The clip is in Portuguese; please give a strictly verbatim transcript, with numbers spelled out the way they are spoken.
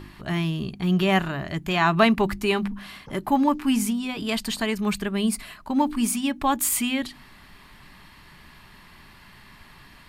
em, em guerra até há bem pouco tempo, como a poesia, e esta história demonstra bem isso, como a poesia pode ser